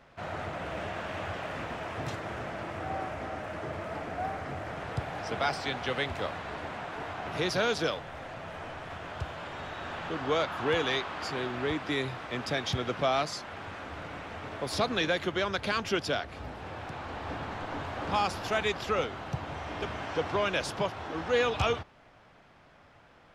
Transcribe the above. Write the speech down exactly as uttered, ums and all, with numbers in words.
Sebastian Giovinco. Here's Ozil. Good work, really, to read the intention of the pass. Well, suddenly they could be on the counter-attack. Pass threaded through. De, De Bruyne spot a real open.